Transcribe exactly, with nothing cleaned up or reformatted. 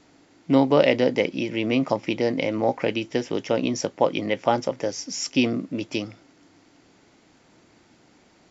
Noble added that it remained confident and more creditors would join in support in advance of the scheme meeting